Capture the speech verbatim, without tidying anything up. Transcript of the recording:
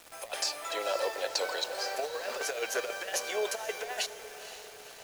But do not open it till Christmas. Four episodes of the best Yuletide bash.